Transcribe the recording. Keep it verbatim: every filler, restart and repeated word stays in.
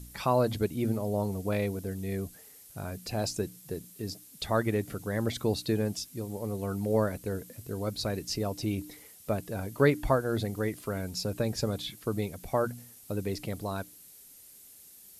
college, but even along the way with their new uh, test that, that is targeted for grammar school students. You'll want to learn more at their at their website at C L T. But uh, great partners and great friends. So thanks so much for being a part of the Basecamp Live.